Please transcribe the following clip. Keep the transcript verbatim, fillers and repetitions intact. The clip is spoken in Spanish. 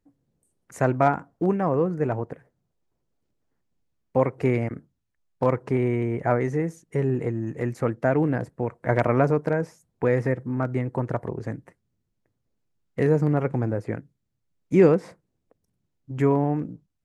salva una o dos de las otras. Porque, porque a veces el, el, el soltar unas por agarrar las otras puede ser más bien contraproducente. Esa es una recomendación. Y dos, yo